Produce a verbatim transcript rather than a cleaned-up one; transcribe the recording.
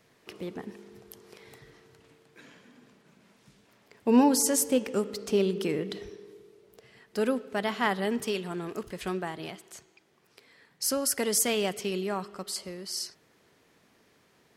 Bibeln. Och Moses steg upp till Gud. Då ropade Herren till honom uppifrån berget. Så ska du säga till Jakobs hus.